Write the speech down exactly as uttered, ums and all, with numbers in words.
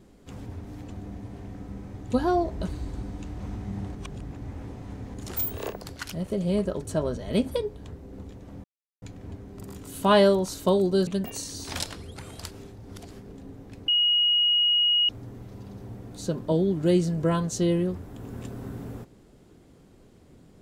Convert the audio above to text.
Well, anything here that'll tell us anything? Files, folders, some old Raisin Bran cereal.